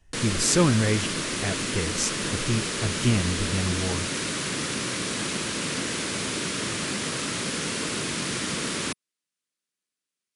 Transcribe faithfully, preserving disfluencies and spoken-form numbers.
He was so enraged at this that he again began a war.